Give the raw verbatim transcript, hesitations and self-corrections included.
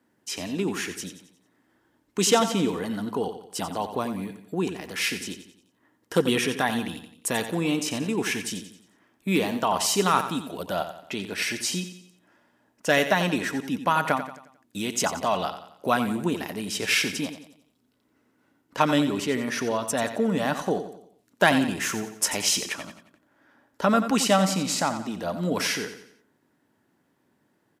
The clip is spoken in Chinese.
前六世纪，不相信有人能够讲到关于未来的世界，特别是但以理在公元前六世纪预言到希腊帝国的这个时期，在但以理书第八章也讲到了关于未来的一些事件。他们有些人说，在公元后但以理书才写成，他们不相信上帝的末世